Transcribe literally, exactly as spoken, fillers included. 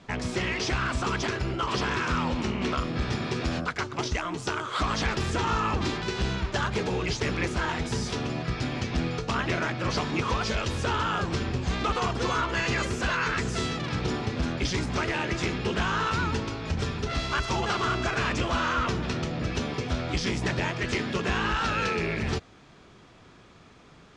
Jak сейчас очень нужен, а как вождям захочется, так и будешь ты плясать. Помирать, дружок, не хочется, но тут главное не стать. И жизнь твоя летит туда, откуда мамка родила. И жизнь опять летит туда.